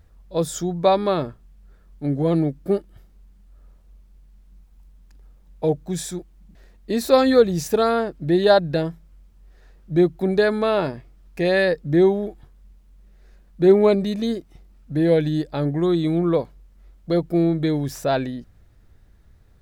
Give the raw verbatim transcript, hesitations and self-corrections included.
Osubama nguanuku okusu ison yol isra be yadda be kundema ke be wu be nwandili be yoli anglo yi nlo kpekun be wusali